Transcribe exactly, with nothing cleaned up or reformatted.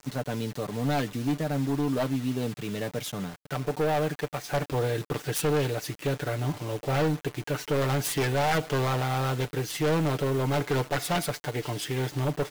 tratamiento hormonal. Judith Aramburu lo ha vivido en primera persona. Tampoco va a haber que pasar por el proceso de la psiquiatra, ¿no? Con lo cual te quitas toda la ansiedad, toda la depresión o todo lo mal que lo pasas hasta que consigues, ¿no? Por